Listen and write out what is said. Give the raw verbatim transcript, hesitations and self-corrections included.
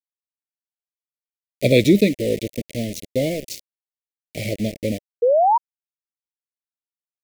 And I do think there are different kinds of gods. I have not been